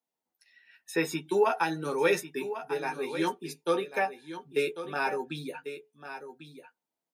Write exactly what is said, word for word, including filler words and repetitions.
Se sitúa al noroeste de la región histórica de Moravia.